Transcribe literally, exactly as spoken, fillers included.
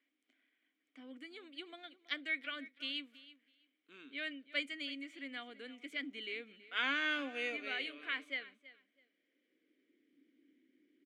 Tawag doon yung, yung mga underground cave. Mm. Yun, painsan naiinis rin ako doon kasi ang dilim. Ah, okay, okay. Diba? Yung castle.